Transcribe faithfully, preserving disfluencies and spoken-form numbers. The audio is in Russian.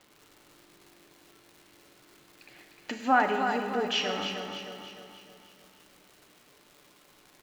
Твари ебучего.